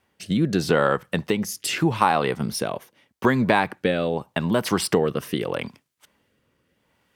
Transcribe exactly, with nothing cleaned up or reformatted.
you deserve and thinks too highly of himself. Bring back Bill and let's restore the feeling.